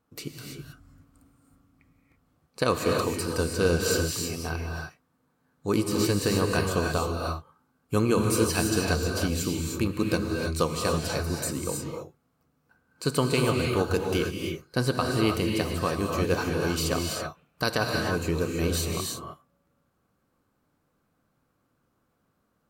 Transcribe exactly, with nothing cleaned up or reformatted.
题。在我学投资的这十几年来，我一直深深有感受到，拥有资产增长的技术并不等于走向财富自由。这中间有很多个点，但是把这些点讲出来又觉得很微小，大家可能会觉得没什么。